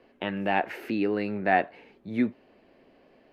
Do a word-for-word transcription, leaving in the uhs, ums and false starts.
and that feeling that you